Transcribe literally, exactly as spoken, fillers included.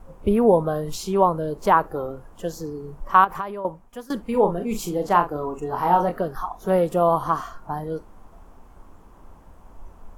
比我们希望的价格，就是他他又就是比我们预期的价格，我觉得还要再更好，所以就哈，反正就